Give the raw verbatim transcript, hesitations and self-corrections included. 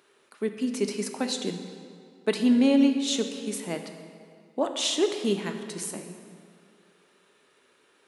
repeated his question, but he merely shook his head. What should he have to say?